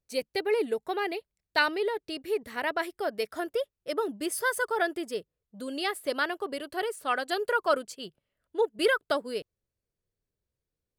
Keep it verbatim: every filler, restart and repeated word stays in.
ଯେତେବେଳେ ଲୋକମାନେ ତାମିଲ ଟିଭି ଧାରାବାହିକ ଦେଖନ୍ତି ଏବଂ ବିଶ୍ୱାସ କରନ୍ତି ଯେ ଦୁନିଆ ସେମାନଙ୍କ ବିରୁଦ୍ଧରେ ଷଡ଼ଯନ୍ତ୍ର କରୁଛି, ମୁଁ ବିରକ୍ତ ହୁଏ।